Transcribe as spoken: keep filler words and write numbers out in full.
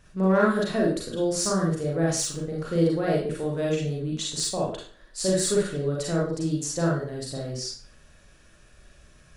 Morin had hoped that all sign of the arrest would have been cleared away before Virginie reached the spot, so swiftly were terrible deeds done in those days.